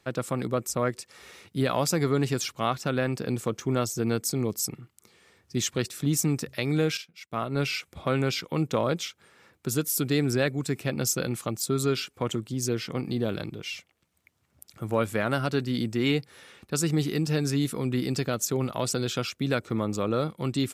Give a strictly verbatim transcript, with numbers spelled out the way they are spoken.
davon überzeugt, ihr außergewöhnliches Sprachtalent in Fortunas Sinne zu nutzen. Sie spricht fließend Englisch, Spanisch, Polnisch und Deutsch, besitzt zudem sehr gute Kenntnisse in Französisch, Portugiesisch und Niederländisch. Wolf Werner hatte die Idee, dass ich mich intensiv um die Integration ausländischer Spieler kümmern solle und die